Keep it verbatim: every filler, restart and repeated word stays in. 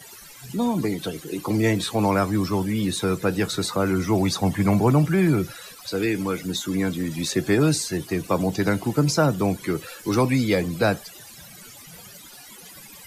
Non, mais combien ils seront dans la rue aujourd'hui, ça veut pas dire que ce sera le jour où ils seront plus nombreux non plus. Vous savez, moi je me souviens du, du C P E, c'était pas monté d'un coup comme ça. Donc euh, aujourd'hui il y a une date